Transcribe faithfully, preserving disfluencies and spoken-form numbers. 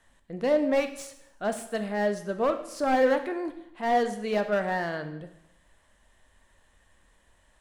And then, mates, us that has the boat, so I reckon, has the upper hand.